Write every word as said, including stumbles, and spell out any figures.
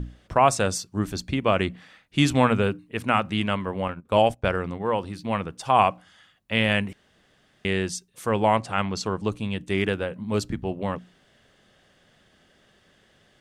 process, Rufus Peabody, he's one of the, if not the number one golf bettor in the world, he's one of the top, and is for a long time was sort of looking at data that most people weren't.